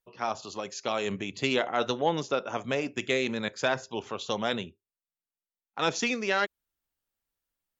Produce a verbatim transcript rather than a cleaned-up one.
broadcasters like Sky and B T are, are the ones that have made the game inaccessible for so many. And I've seen the argument